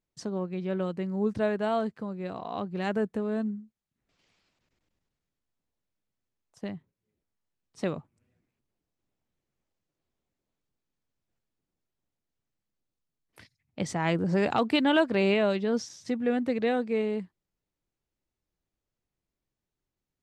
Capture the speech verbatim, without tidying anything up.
Eso como que yo lo tengo ultra vetado, es como que, oh, qué lata este weón. Sí, sí, po. Exacto. O sea, aunque no lo creo, yo simplemente creo que